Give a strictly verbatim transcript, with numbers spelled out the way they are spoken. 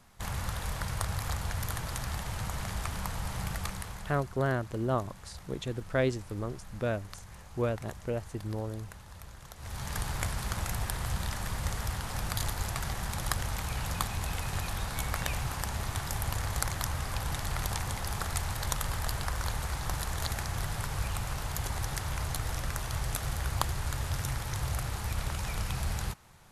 How glad the larks, which are the praises amongst the birds, were that blessed morning.